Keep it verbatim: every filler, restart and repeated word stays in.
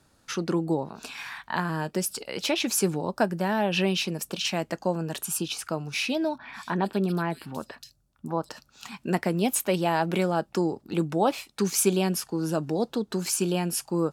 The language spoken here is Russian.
другого. А, то есть чаще всего, когда женщина встречает такого нарциссического мужчину, она понимает, вот, вот, наконец-то я обрела ту любовь, ту вселенскую заботу, ту вселенскую